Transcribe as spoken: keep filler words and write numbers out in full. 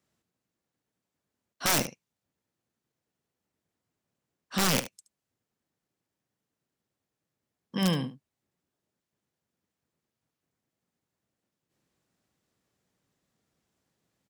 はい。はい。うん。